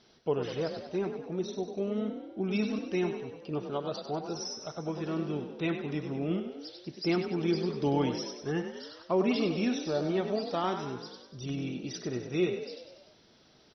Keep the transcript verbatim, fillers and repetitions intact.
projeto Tempo começou com o livro Tempo, que no final das contas acabou virando Tempo Livro um e Tempo Livro dois, né? A origem disso é a minha vontade de escrever